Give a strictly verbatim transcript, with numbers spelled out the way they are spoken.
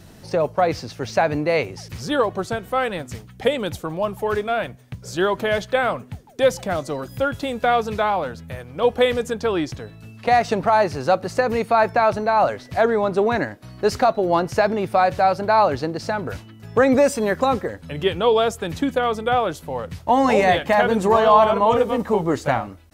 Sale prices for seven days. zero percent financing, payments from one forty-nine, zero cash down, discounts over thirteen thousand dollars, and no payments until Easter. Cash and prizes up to seventy-five thousand dollars. Everyone's a winner. This couple won seventy-five thousand dollars in December. Bring this in your clunker. And get no less than two thousand dollars for it. Only, Only at, at Kevin's, Kevin's Royal Automotive, Automotive in Cooperstown.